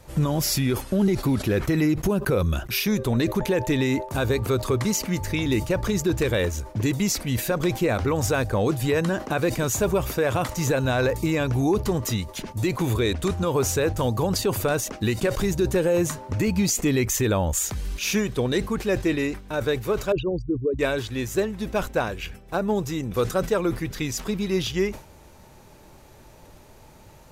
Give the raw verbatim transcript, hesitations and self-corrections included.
Maintenant sur on écoute la télé point com. Chut, on écoute la télé avec votre biscuiterie Les Caprices de Thérèse. Des biscuits fabriqués à Blanzac en Haute-Vienne avec un savoir-faire artisanal et un goût authentique. Découvrez toutes nos recettes en grande surface. Les Caprices de Thérèse, dégustez l'excellence. Chut, on écoute la télé avec votre agence de voyage Les Ailes du Partage. Amandine, votre interlocutrice privilégiée,